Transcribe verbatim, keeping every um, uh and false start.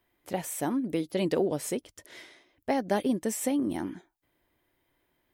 Dressen byter inte åsikt, bäddar inte sängen.